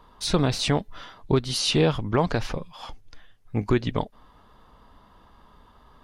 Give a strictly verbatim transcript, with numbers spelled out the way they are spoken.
Sommation auditière Blancafort. Gaudiband.